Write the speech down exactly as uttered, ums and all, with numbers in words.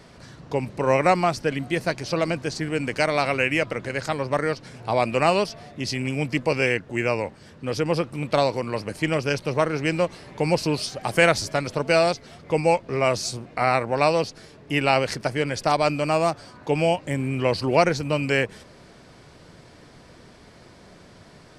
con programas de limpieza que solamente sirven de cara a la galería, pero que dejan los barrios abandonados y sin ningún tipo de cuidado. Nos hemos encontrado con los vecinos de estos barrios viendo cómo sus aceras están estropeadas, cómo los arbolados y la vegetación está abandonada, cómo en los lugares en donde